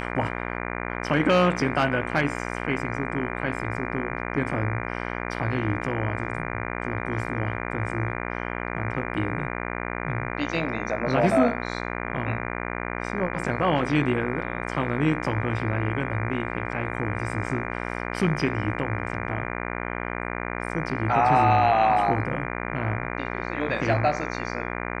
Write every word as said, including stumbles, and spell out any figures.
哇，从一个简单的快飞行速度、快行速度变成穿越宇宙啊，这种这种故事哇，真是蛮特别的。嗯，毕竟你怎么说呢？就是哦，是我想到，我记得你的超能力总合起来有一个能力可以概括，其实是瞬间移动。我想到，瞬间移动确实蛮不错的啊，的确是有点像，但是其实。